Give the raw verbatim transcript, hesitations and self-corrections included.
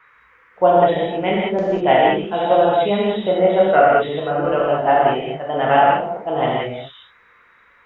Quant a sentiments identitaris, les valencians té més a prop d'Extremadura o Cantàbria que de Navarra o Canàries.